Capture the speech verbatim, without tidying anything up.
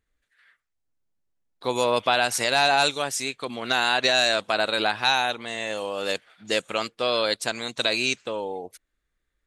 Como para hacer a- algo así como una área de- para relajarme o de, de pronto echarme un traguito